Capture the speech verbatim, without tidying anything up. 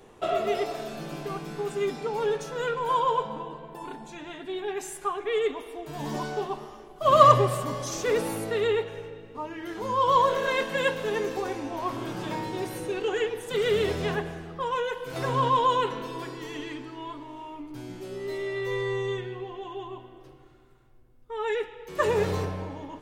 Così dolce loco porgevi e scalino fuoco, ove succesti allora che tempo è morte essero insieme al caro idolo mio. Ai tempo